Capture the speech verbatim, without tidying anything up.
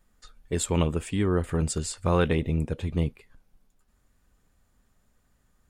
is one of the few references validating the technique.